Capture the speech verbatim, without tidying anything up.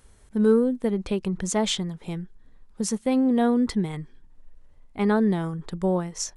The mood that had taken possession of him was a thing known to men and unknown to boys.